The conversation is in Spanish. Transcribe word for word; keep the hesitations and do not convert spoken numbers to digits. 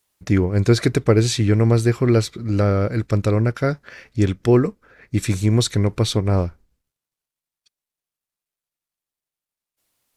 Digo, entonces, ¿qué te parece si yo nomás dejo las, la- el pantalón acá y el polo y fingimos que no pasó nada?